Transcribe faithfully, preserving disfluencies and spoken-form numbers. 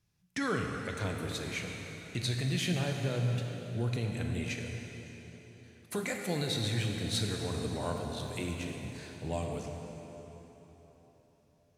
During a conversation, it's a condition I've dubbed working amnesia. Forgetfulness is usually considered one of the marvels of aging, along with